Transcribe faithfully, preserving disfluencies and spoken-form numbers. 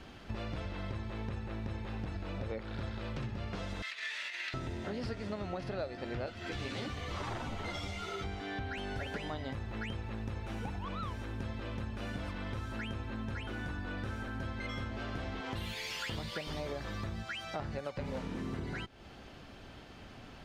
A ver. Rayos X no me muestra la vitalidad que tiene. Qué maña. Magia negra. Ah, ya no tengo.